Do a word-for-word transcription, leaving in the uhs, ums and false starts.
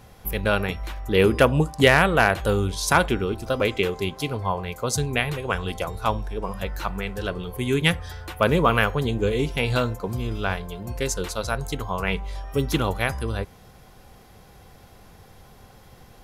Fender này. Liệu trong mức giá là từ sáu triệu rưỡi cho tới bảy triệu thì chiếc đồng hồ này có xứng đáng để các bạn lựa chọn không? Thì các bạn có thể comment để lại bình luận phía dưới nhé. Và nếu bạn nào có những gợi ý hay hơn cũng như là những cái sự so sánh chiếc đồng hồ này với chiếc đồng hồ khác thì có thể